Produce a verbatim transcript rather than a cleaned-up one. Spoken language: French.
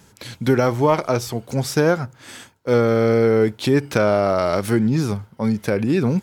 de la voir à son concert euh, qui est à Venise, en Italie, donc.